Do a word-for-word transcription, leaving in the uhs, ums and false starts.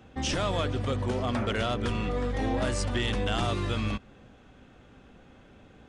چاوە دبەک و ئەم برابن و ئەس بێ نابم